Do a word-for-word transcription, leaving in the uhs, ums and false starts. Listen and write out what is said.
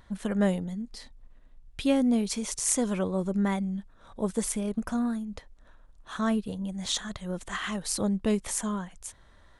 For a moment, Pierre noticed several other men of the same kind, hiding in the shadow of the house on both sides.